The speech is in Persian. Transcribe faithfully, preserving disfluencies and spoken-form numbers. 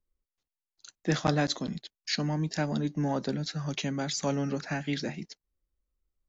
دخالت کنید. شما می توانید معادلات حاکم بر سالن را تغییر دهید.